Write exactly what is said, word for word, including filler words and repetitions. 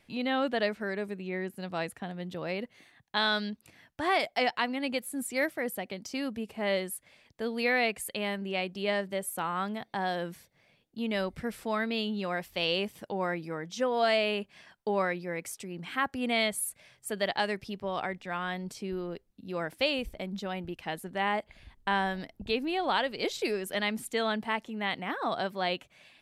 you know, that I've heard over the years and I've always kind of enjoyed. Um, but I, I'm going to get sincere for a second too, because the lyrics and the idea of this song of, you know, performing your faith or your joy or your extreme happiness so that other people are drawn to your faith and join because of that, um, gave me a lot of issues. And I'm still unpacking that now of like,